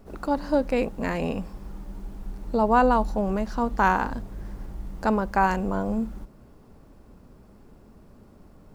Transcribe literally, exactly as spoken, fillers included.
ก็เธอเก่งไงเราว่าเราคงไม่เข้าตากรรมการมั้ง